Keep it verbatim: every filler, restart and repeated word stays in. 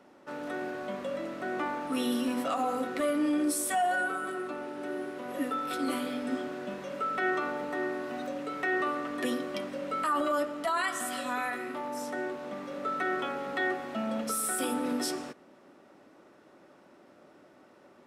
We've all been so clean, beat our dice hearts, singe